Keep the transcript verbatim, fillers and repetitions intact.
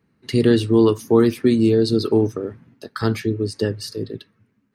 When the dictator's rule of forty-three years was over, the country was devastated.